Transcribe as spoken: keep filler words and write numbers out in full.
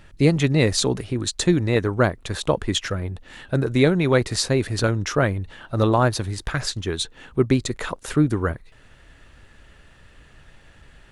The engineer saw that he was too near the wreck to stop his train, and that the only way to save his own train and the lives of his passengers would be to cut through the wreck.